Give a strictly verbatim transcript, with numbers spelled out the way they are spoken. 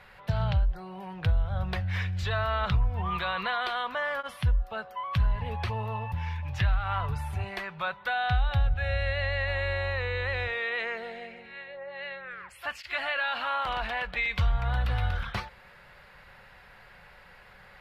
दूंगा मैं, चाहूंगा ना मैं उस पत्थर को, जा उसे बता दे सच कह रहा है दीवाना।